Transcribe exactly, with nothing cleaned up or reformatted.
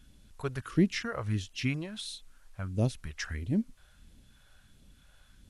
Could the creature of his genius have thus betrayed him?